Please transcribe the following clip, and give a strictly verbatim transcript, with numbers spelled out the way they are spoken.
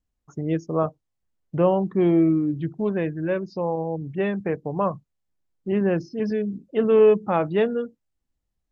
enseigner cela. Donc, euh, du coup, les élèves sont bien performants. Ils, ils, ils parviennent